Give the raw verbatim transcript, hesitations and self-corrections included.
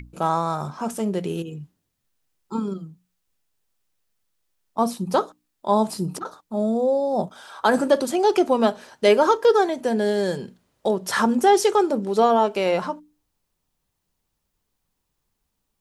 가 학생들이 음. 아, 진짜? 아, 진짜? 어. 아니, 근데 또 생각해보면 내가 학교 다닐 때는 어, 잠잘 시간도 모자라게